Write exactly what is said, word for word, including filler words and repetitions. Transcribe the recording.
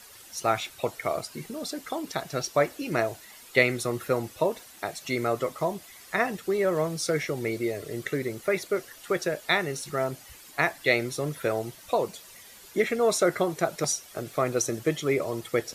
slash podcast. You can also contact us by email, gamesonfilmpod at gmail dot com, and we are on social media, including Facebook, Twitter, and Instagram at gamesonfilmpod. You can also contact us and find us individually on Twitter